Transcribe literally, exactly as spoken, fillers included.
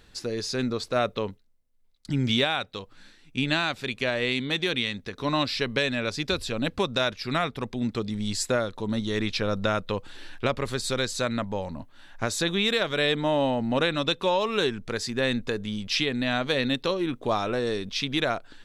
sta essendo stato inviato in Africa e in Medio Oriente, conosce bene la situazione e può darci un altro punto di vista, come ieri ce l'ha dato la professoressa Anna Bono. A seguire avremo Moreno De Col, il presidente di C N A Veneto, il quale ci dirà